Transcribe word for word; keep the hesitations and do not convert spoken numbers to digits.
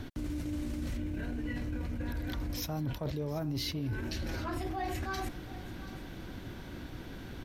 Sa na phawt lio ah ni si.